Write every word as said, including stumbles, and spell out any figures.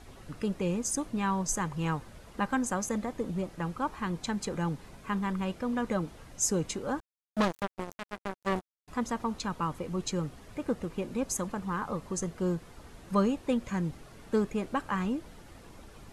kinh tế giúp nhau giảm nghèo. Bà con giáo dân đã tự nguyện đóng góp hàng trăm triệu đồng, hàng ngàn ngày công lao động, sửa chữa, mở tham gia phong trào bảo vệ môi trường, tích cực thực hiện nếp sống văn hóa ở khu dân cư với tinh thần từ thiện bác ái.